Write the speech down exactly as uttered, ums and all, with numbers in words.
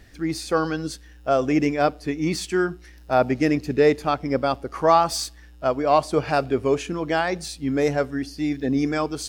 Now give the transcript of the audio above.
Three sermons uh, leading up to Easter, uh, beginning today talking about the cross. Uh, we also have devotional guides. You may have received an email this